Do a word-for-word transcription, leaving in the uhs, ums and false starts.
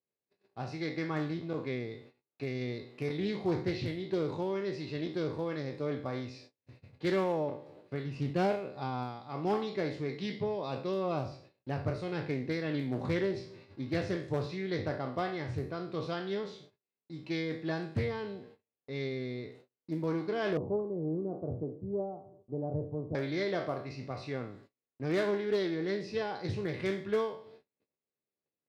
Así que qué más lindo que, que, que el INJU esté llenito de jóvenes y llenito de jóvenes de todo el país. Quiero felicitar a, a Mónica y su equipo, a todas las personas que integran InMujeres y que hacen posible esta campaña hace tantos años y que plantean eh, involucrar a los jóvenes en una perspectiva de la responsabilidad y la participación. Noviazgo Libre de Violencia es un ejemplo